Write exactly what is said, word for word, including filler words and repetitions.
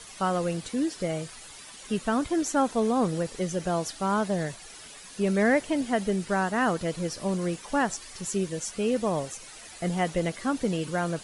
Following Tuesday, he found himself alone with Isabel's father. The American had been brought out at his own request to see the stables, and had been accompanied round the